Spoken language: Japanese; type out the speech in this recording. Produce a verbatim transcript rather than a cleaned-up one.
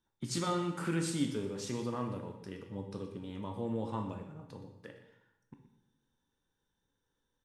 一番苦しいというか仕事なんだろうって思った時に、まあ訪問販売かなと思って。